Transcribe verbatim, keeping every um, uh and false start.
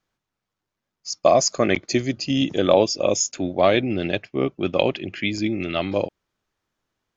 Sparse connectivity allows us to widen the network without increasing the number of nodes.